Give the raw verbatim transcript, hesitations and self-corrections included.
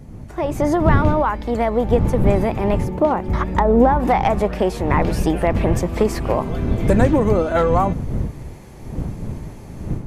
Places around Milwaukee that we get to visit and explore. I love the education I received at Principe School. The neighborhood around